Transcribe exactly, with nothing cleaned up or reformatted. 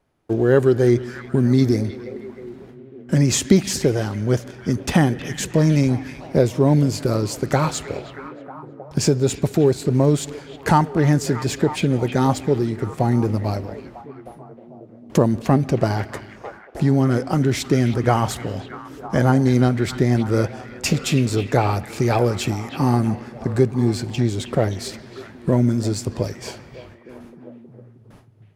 wherever they were meeting. And he speaks to them with intent, explaining, as Romans does, the gospel. I said this before, it's the most comprehensive description of the gospel that you can find in the Bible. From front to back, if you want to understand the gospel, and I mean understand the teachings of God, theology on the good news of Jesus Christ, Romans is the place.